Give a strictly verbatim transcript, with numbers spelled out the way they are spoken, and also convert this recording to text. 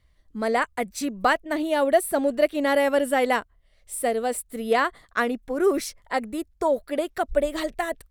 मला अजिबात नाही आवडत समुद्रकिनाऱ्यावर जायला. सर्व स्त्रिया आणि पुरुष अगदी तोकडे कपडे घालतात.